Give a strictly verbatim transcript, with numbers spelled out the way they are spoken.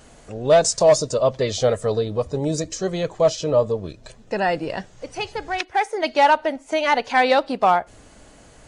Let's toss it to Updates Jennifer Lee with the music trivia question of the week. Good idea. It takes a brave person to get up and sing at a karaoke bar.